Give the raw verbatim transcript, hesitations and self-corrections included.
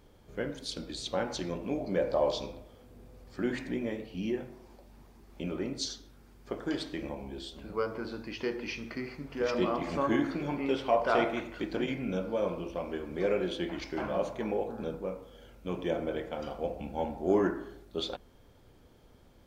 fünfzehn bis zwanzig und noch mehr tausend Flüchtlinge hier in Linz verköstigen haben müssen. Das waren also die städtischen Küchen, die, die städtischen am Küchen haben das hauptsächlich Tag. betrieben, nicht wahr? Und das haben wir mehrere solche Stellen aufgemacht, nicht wahr? Nur die Amerikaner haben, haben wohl das